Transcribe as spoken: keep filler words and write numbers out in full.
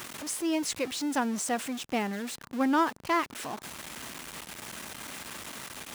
The inscriptions on the suffrage banners were not tactful.